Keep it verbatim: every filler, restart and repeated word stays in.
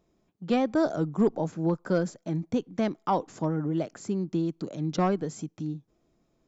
Gather a group of workers and take them out for a relaxing day to enjoy the city.